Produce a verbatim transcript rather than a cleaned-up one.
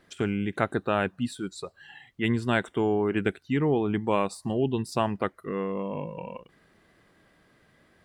что ли, или как это описывается. Я не знаю, кто редактировал, либо Сноуден сам так э,